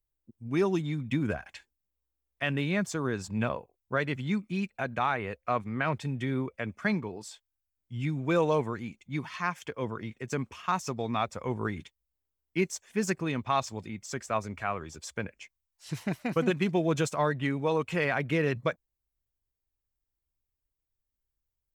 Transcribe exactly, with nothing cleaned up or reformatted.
will you do that? And the answer is no, right? If you eat a diet of Mountain Dew and Pringles, you will overeat. You have to overeat. It's impossible not to overeat. It's physically impossible to eat six thousand calories of spinach. But then people will just argue, well, okay, I get it, but